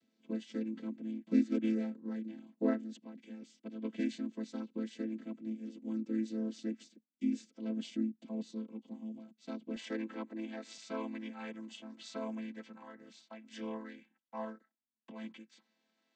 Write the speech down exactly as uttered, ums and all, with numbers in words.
Southwest Trading Company, please go do that right now, or after this podcast. But the location for Southwest Trading Company is one three zero six East eleventh Street, Tulsa, Oklahoma. Southwest Trading Company has so many items from so many different artists, like jewelry, art, blankets,